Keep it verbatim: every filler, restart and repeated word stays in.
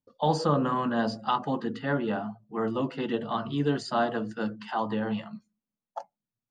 also known as apodicteria, were located on either side of the caldarium.